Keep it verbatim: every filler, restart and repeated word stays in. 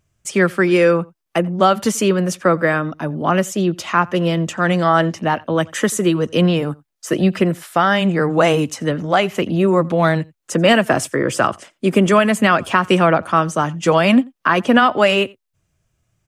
here for you. I'd love to see you in this program. I want to see you tapping in, turning on to that electricity within you so that you can find your way to the life that you were born to manifest for yourself. You can join us now at kathy heller dot com slash join. I cannot wait.